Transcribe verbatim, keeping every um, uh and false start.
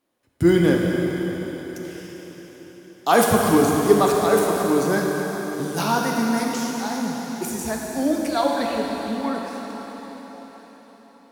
Bühne. Alpha-Kurse. Ihr macht Alpha-Kurse. Lade die Menschen ein. Es ist ein unglaubliches Tool.